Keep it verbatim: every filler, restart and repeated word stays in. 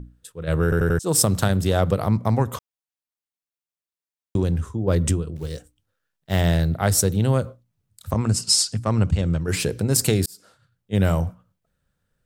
whatever. Still sometimes, yeah, but I'm I'm more in who I do it with. And I said, you know what? If I'm gonna if I'm gonna pay a membership, in this case, you know,